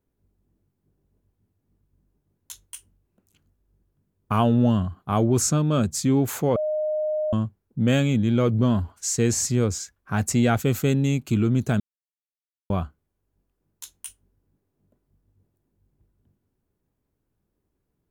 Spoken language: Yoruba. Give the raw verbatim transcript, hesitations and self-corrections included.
Àwọn àwọsánmọ̀ tí ó fọ́ ìwọ̀n mẹ́rìnlélọ́gbọ̀n Celsius àti afẹ́fẹ́ ní kìlómítà mẹ́wàá.